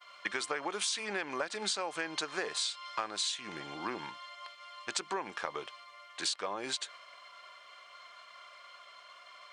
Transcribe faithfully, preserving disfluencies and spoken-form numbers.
because they would have seen him let himself into this unassuming room. It's a broom cupboard, disguised